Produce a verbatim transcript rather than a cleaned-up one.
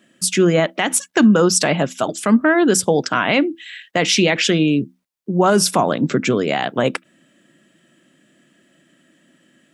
Juliet, that's like the most I have felt from her this whole time, that she actually was falling for Juliet. Like,